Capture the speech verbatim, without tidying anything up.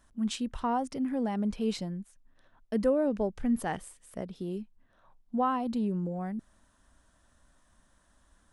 When she paused in her lamentations, "Adorable princess," said he, "why do you mourn?"